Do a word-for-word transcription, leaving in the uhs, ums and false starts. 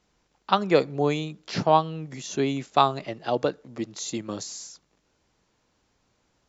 Ang Yoke Mooi, Chuang Hsueh Fang and Albert Winsemius